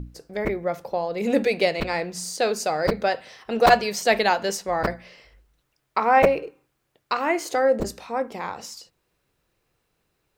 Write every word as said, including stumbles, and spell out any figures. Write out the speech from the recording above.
It's very rough quality in the beginning. I'm so sorry, but I'm glad that you've stuck it out this far. I I started this podcast